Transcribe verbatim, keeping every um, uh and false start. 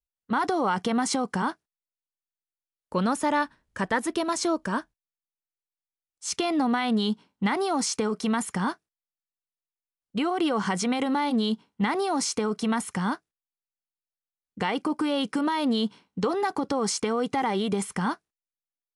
窓を開けましょうか？この皿、片付けましょうか？試験の前に何をしておきますか？料理を始める前に何をしておきますか？外国へ行く前にどんなことをしておいたらいいですか？